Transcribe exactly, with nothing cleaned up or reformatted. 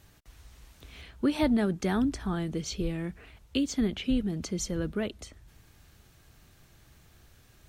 We had no downtime this year. It's an achievement to celebrate.